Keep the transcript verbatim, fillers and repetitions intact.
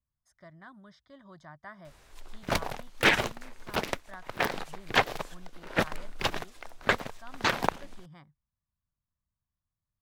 करना मुश्किल हो जाता है कि बाकी के अन्य सारे प्राकृतिक दिन उनके शायर के लिए कुछ कम महत्व के हैं।